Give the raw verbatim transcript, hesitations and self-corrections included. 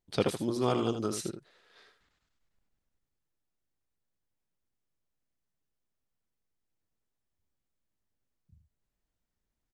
tarafımız var lan nasıl?